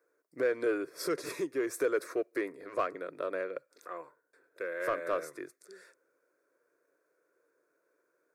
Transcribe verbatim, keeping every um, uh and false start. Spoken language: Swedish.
Men nu så ligger istället shoppingvagnen där nere. Ja, det är fantastiskt.